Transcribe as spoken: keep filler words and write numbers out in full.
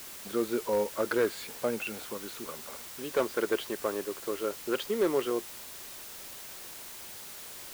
Drodzy, o agresji. Panie Przemysławie, słucham Pana. Witam serdecznie, Panie doktorze. Zacznijmy może od